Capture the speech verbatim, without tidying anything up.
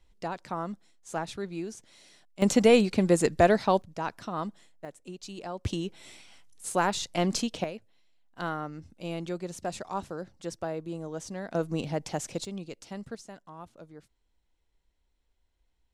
dot com slash reviews. And today you can visit betterhelp dot com, that's H E L P, slash M T K, um, and you'll get a special offer just by being a listener of Meathead Test Kitchen. You get ten percent off of your